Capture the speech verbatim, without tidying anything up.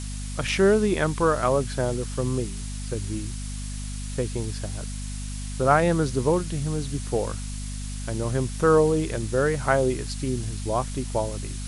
"Assure the Emperor Alexander from me," said he, taking his hat, "that I am as devoted to him as before. I know him thoroughly, and very highly esteem his lofty qualities.